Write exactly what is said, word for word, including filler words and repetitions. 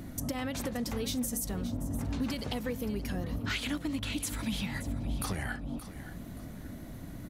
Damaged the ventilation system. We did everything we could. I can open the gates from here. Clear.